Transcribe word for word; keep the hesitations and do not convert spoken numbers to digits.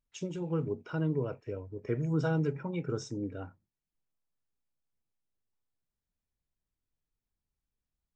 충족을 못하는 것 같아요. 뭐 대부분 사람들 평이 그렇습니다.